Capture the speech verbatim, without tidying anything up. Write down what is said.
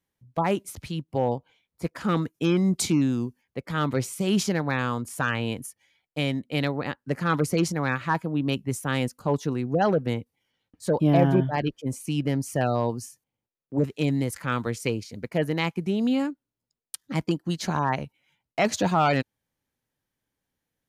invites people to come into the conversation around science and, and around the conversation around how can we make this science culturally relevant so yeah. everybody can see themselves within this conversation. Because in academia, I think we try extra hard